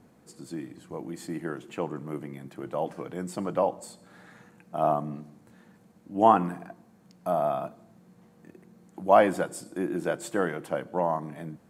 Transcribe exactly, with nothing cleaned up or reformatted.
disease. What we see here is children moving into adulthood, and some adults. Um, one, uh, why is that, is that stereotype wrong? And